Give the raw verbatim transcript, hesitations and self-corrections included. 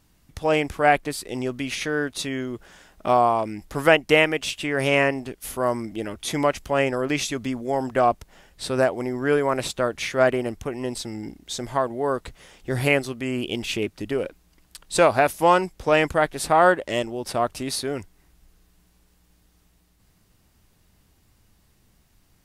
play and practice, and you'll be sure to um, prevent damage to your hand from, you know, too much playing, or at least you'll be warmed up so that when you really want to start shredding and putting in some, some hard work, your hands will be in shape to do it. So have fun, play and practice hard, and we'll talk to you soon.